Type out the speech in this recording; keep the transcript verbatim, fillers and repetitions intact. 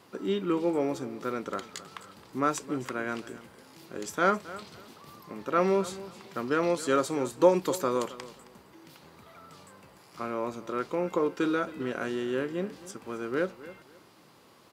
Y luego vamos a intentar entrar. Más infragante. Ahí está. Entramos, cambiamos y ahora somos Don Tostador. Ahora vamos a entrar con cautela. Mira, ahí hay alguien, se puede ver.